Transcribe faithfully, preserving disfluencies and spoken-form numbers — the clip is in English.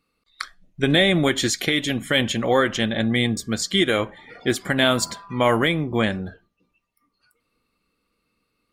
The name, which is Cajun French in origin and means mosquito, is pronounced Maringouin.